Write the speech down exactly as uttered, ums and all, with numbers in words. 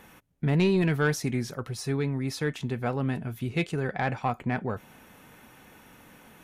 Many universities are pursuing research and development of vehicular ad hoc networks.